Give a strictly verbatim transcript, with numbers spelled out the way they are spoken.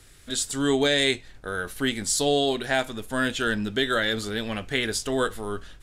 just threw away or freaking sold half of the furniture and the bigger items. I didn't want to pay to store it for